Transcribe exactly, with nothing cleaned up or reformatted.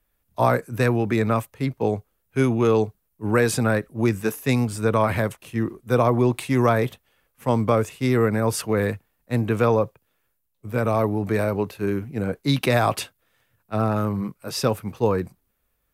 I there will be enough people who will resonate with the things that I have cu- that I will curate from both here and elsewhere and develop, that I will be able to, you know, eke out um, a self-employed